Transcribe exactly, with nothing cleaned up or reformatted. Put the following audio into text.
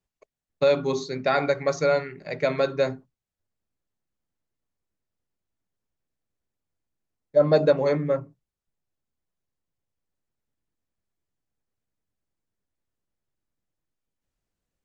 طيب بص، انت عندك مثلا كم مادة؟ كم مادة مهمة؟